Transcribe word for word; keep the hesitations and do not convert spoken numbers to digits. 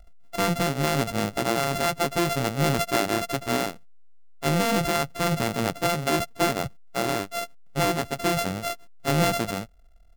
Content management provides application administrators to create and manage app content in a cloud-based service, alerts, notifications, and messaging.